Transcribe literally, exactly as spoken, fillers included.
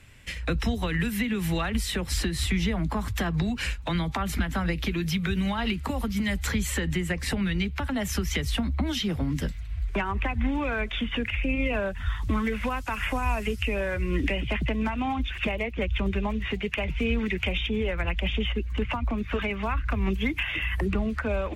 pour lever le voile sur ce sujet encore tabou. On en parle ce matin avec Élodie Benoît, les coordinatrices des actions menées par l'association en Gironde. Il y a un tabou euh, qui se crée, euh, on le voit parfois avec euh, ben, certaines mamans qui allaitent et à qui on demande de se déplacer ou de cacher, euh, voilà, cacher ce, ce sein qu'on ne saurait voir, comme on dit. Donc euh,